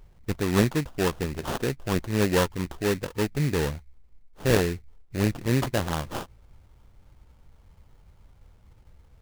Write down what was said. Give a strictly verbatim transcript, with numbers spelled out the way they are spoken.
with a wrinkled forefinger still pointing a welcome toward the open door, Harry went into the house.